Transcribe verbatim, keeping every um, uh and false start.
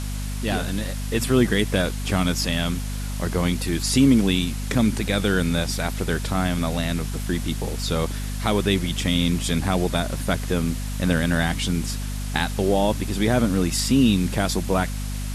Yeah, yeah, and it's really great that Jon and Sam are going to seemingly come together in this after their time in the land of the Free People. So how would they be changed, and how will that affect them in their interactions at the Wall? Because we haven't really seen Castle Black